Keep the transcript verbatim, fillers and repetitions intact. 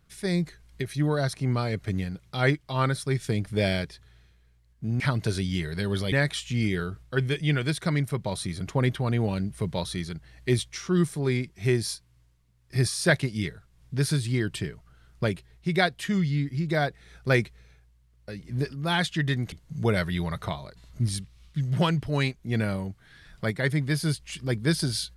think, if you were asking my opinion, I honestly think that count as a year. There was like next year, or the, you know, this coming football season, twenty twenty-one football season, is truthfully his his second year. This is year two. Like he got two year. He got like uh, the, last year didn't, whatever you want to call it. He's one point. You know, like I think this is like this is